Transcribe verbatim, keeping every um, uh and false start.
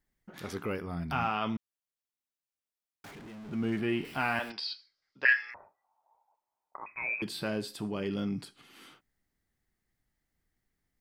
That's a great line. Um, at the end of the movie, and then it says to Wayland,